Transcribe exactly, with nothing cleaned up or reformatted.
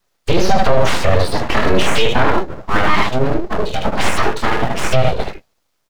Dieser Druck stößt auf Kernspieler, Neuheiten und ihre Bestandteile Serien.